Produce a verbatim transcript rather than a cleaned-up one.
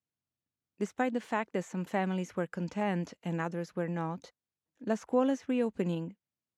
Despite the fact that some families were content and others were not, La Scuola's reopening